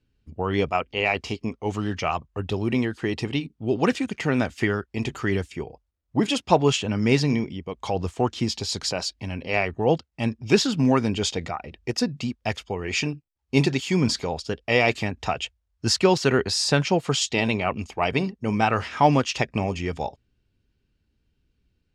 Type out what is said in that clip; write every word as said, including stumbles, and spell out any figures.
worry about A I taking over your job or diluting your creativity? Well, what if you could turn that fear into creative fuel? We've just published an amazing new ebook called The Four Keys to Success in an A I World, and this is more than just a guide. It's a deep exploration into the human skills that A I can't touch, the skills that are essential for standing out and thriving, no matter how much technology evolves.